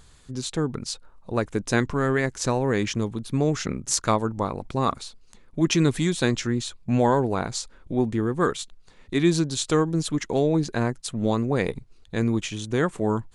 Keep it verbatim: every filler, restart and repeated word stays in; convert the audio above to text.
disturbance, like the temporary acceleration of its motion discovered by Laplace, which in a few centuries, more or less, will be reversed. It is a disturbance which always acts one way, and which is therefore